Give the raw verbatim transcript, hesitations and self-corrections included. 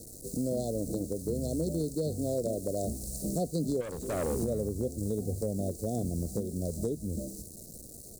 No, I don't think so, Bing. Now, maybe you just know that, but I, I think you ought to start it. Well, it was written a little before my time. I'm afraid it might date me.